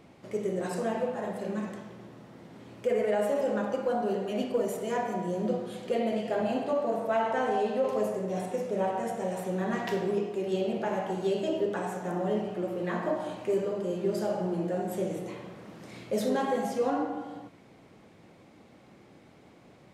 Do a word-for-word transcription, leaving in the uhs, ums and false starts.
que tendrás horario para enfermarte, que deberás enfermarte cuando el médico esté atendiendo, que el medicamento por falta de ello pues tendrás que esperarte hasta la semana que, que viene para que llegue el paracetamol, el diclofenaco, que es lo que ellos argumentan se les da. Es una atención